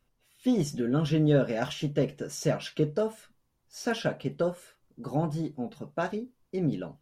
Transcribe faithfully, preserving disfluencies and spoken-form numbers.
Fils de l'ingénieur et architecte Serge Kettoff, Sacha Kettoff grandit entre Paris et Milan.